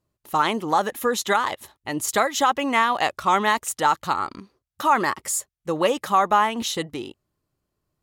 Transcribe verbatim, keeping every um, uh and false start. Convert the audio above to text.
Find love at first drive and start shopping now at CarMax dot com. CarMax, the way car buying should be.